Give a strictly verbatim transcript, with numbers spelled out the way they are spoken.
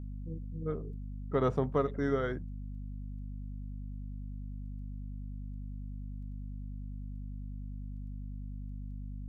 No, corazón partido ahí.